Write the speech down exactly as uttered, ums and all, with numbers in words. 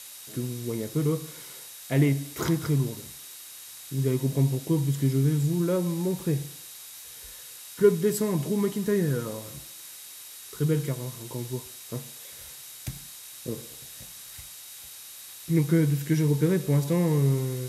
que vous voyez un peu là, elle est très très lourde. Vous allez comprendre pourquoi, puisque je vais vous la montrer. Club descend, Drew McIntyre. Très belle carte, hein, encore une fois. Hein. Voilà. Donc, euh, de ce que j'ai repéré, pour l'instant, euh,